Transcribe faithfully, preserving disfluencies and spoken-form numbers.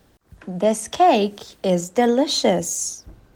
This cake is delicious.